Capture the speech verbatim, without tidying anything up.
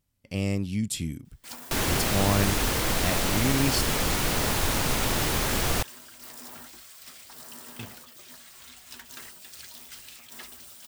and YouTube. It's on at Unis.